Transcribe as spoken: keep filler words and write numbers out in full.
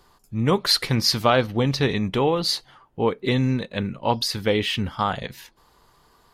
Knooks can survive winter indoors or in an observation hive.